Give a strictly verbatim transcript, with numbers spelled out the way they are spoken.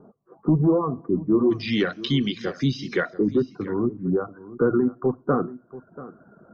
Studiò anche geologia, chimica, fisica e tecnologia per le importanti